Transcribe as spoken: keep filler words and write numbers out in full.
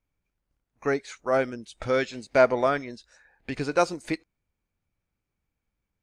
Greeks, Romans, Persians, Babylonians, because it doesn't fit